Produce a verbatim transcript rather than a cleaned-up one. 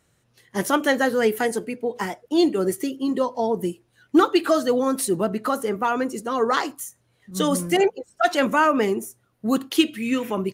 And sometimes that's why you find some people are indoor. They stay indoor all day. Not because they want to, but because the environment is not right. Mm-hmm. So staying in such environments would keep you from